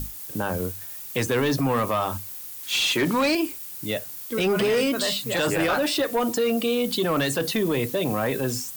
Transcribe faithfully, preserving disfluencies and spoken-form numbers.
now is there is more of a, should we? Yeah. We engage? Yeah. Does yeah. the other ship want to engage? You know, and it's a two-way thing, right? There's